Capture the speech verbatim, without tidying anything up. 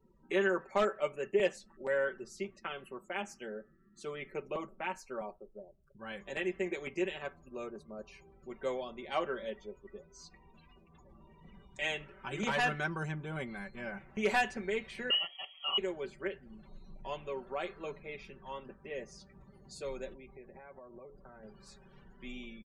inner part of the disk where the seek times were faster, so we could load faster off of that. Right. And anything that we didn't have to load as much would go on the outer edge of the disk. And I, he I had, remember him doing that, yeah. He had to make sure data was written on the right location on the disk so that we could have our load times be